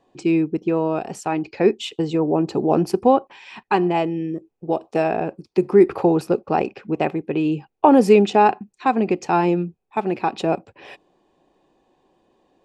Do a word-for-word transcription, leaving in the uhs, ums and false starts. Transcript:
do with your assigned coach as your one-to-one support, and then what the the group calls look like with everybody on a Zoom chat, having a good time, having a catch up.